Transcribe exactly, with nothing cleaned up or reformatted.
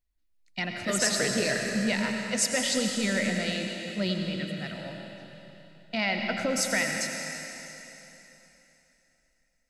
and a close especially friend. here. Yeah, especially here in a plane made of metal. And a close friend.